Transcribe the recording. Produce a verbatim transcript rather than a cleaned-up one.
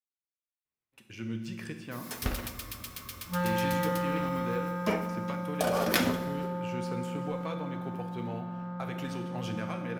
Je me dis chrétien et Jésus a privé mon modèle. C'est pas tolérable parce que je, ça ne se voit pas dans mes comportements avec les autres en général, mais